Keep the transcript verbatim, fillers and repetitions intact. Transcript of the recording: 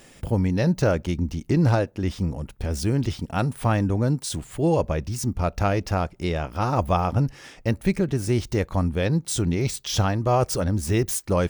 Prominenter gegen die inhaltlichen und persönlichen Anfeindungen zuvor bei diesem Parteitag eher rar waren, entwickelte sich der Konvent zunächst scheinbar zu einem Selbstläufer